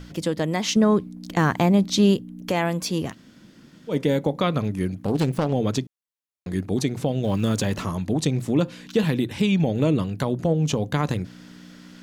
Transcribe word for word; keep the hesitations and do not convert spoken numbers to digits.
叫做 National Energy Guarantee 嘅。為嘅國家能源保證方案或者能源保證方案啦，就係談保政府咧一系列希望咧能夠幫助家庭